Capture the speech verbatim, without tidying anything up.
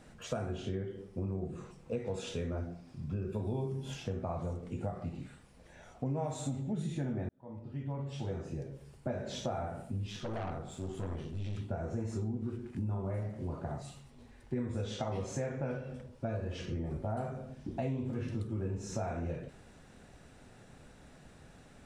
que está a nascer um novo ecossistema de valor sustentável e competitivo. O nosso posicionamento como território de excelência para testar e escalar soluções digitais em saúde não é um acaso. Temos a escala certa para experimentar, a infraestrutura necessária